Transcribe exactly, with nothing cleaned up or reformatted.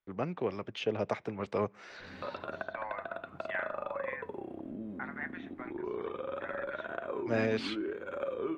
في البنك ولا بتشيلها تحت المرتبة؟ اه بص يعني هو ايه، انا ما بحبش البنك الصراحه، انا ما بحبش البنك. ماشي.